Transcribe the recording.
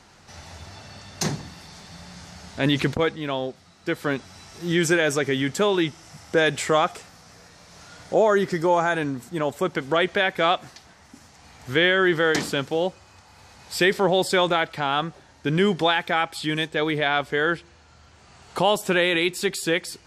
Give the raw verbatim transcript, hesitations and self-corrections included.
And you can put, you know, different, use it as like a utility bed truck. Or you could go ahead and, you know, flip it right back up. Very, very simple. Safer Wholesale dot com. The new Black Ops unit that we have here. Calls today at eight six six,